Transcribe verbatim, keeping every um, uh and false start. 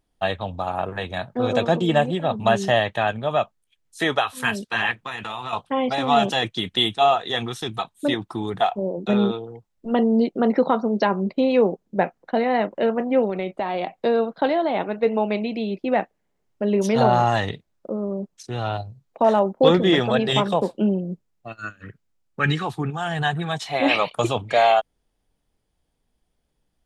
ไลฟ์ของบาสอะไรเงี้ยเอเอออแต่ก็ดีนะที่แบบมาเออดีแชร์กันก็แบบฟีลแบบแฟลชแบ็ใช่กไปเนาะแบบใช่ไม่ใช่ว่าจะกี่ปีก็ยังรู้สึกแบบมันฟีลกู o ดอะโอ้เออมันมันมันคือความทรงจำที่อยู่แบบเขาเรียกอะไรเออมันอยู่ในใจอ่ะเออเขาเรียกอะไรอ่ะมันเป็นโมเมนต์ดีๆที่แบบมันลืมไม่ใช่ลงอ่ะเออใช่พอเราพูโอ้ยบีมดถึงมันก็มีความวันนี้ขอบสุขอืม ใช่วันนี้ขอบคุณมากเลยนะที่มาแชร์แบบประสบการณ์